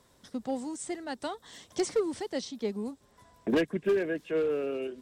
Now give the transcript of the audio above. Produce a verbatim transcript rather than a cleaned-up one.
Parce que pour vous, c'est le matin. Qu'est-ce que vous faites à Chicago ? Eh bien, écoutez, avec euh,